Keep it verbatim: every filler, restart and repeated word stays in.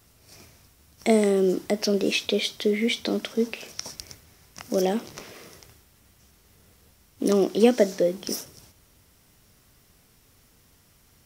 Euh, attendez, je teste juste un truc. Voilà. Non, il n'y a pas de bug.